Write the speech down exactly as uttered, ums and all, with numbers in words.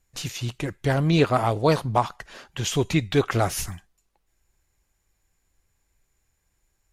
scientifiques permirent à Werbach de sauter deux classes.